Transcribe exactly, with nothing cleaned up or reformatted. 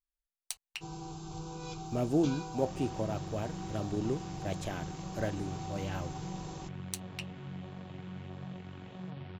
Mavul mokiko rakwar, rambulu, rachar, ralum, oyaw.